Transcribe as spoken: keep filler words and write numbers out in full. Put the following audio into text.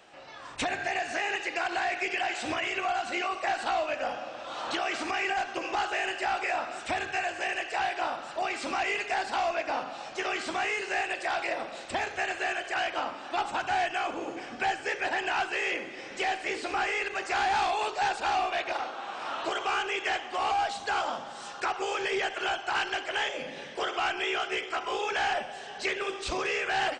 फिर तेरे ज़हन च गल आएगी जिहड़ा इस्माइल वाला सी वो कैसा होगा। जो इस्माइल वाला दुम्बा ज़हन च आ गया फिर तेरे ज़हन च आएगा वो इस्माइल कैसा होगा। जो इस्माइल ज़हन च आ गया फिर तेरे ज़हन च आएगा वफ़दैनाहु बिज़िब्हिन अज़ीम। जैसे इस्माइल बचाया वो कैसा होगा। कुर्बानी दे गोश्त दा कबूलियत नाल ताल्लुक नहीं, कुर्बानी ओदी कबूल है जिन्हों छुरी वे